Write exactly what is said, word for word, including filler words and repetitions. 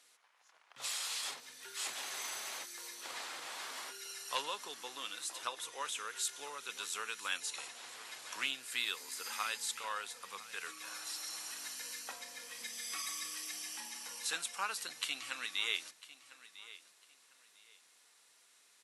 A local balloonist helps Orser explore the deserted landscape, green fields that hide scars of a bitter past. Since Protestant King Henry the Eighth